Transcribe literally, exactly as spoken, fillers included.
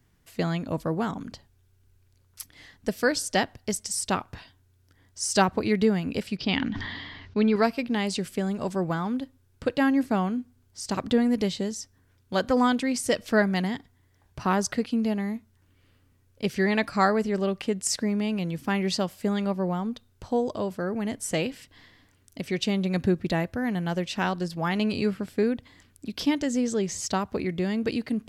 feeling overwhelmed. The first step is to stop. Stop what you're doing if you can. When you recognize you're feeling overwhelmed, put down your phone, stop doing the dishes, let the laundry sit for a minute, pause cooking dinner. If you're in a car with your little kids screaming and you find yourself feeling overwhelmed, pull over when it's safe. If you're changing a poopy diaper and another child is whining at you for food, you can't as easily stop what you're doing, but you can